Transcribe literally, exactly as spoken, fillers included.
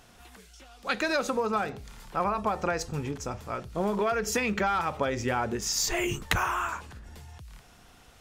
Ué, cadê o seu Bozlai? Tava lá pra trás, escondido, safado. Vamos agora de cem k, rapaziada. cem k!